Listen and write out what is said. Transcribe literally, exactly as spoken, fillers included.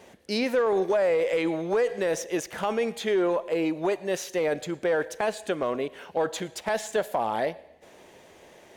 Either way, a witness is coming to a witness stand to bear testimony or to testify